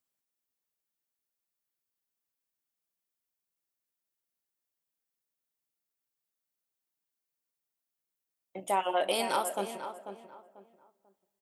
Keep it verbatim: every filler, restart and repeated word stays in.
انت على رأيين اصلا في